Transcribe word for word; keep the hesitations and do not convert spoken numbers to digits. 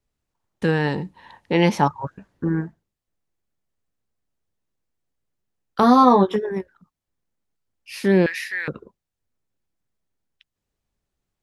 对，有点小后悔。嗯，哦，我真的那个是是，